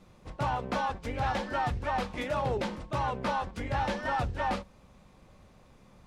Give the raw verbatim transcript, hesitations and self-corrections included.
Bum bum, get out, rock, rock, get on. Bum bum, get out, rock, rock.